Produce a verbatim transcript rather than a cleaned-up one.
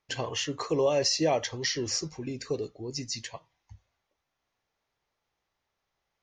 机场是克罗埃西亚城市斯普利特的国际机场。